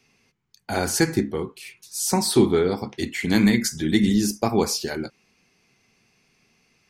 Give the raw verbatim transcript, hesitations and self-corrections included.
À cette époque, Saint-Sauveur est une annexe de l'église paroissiale.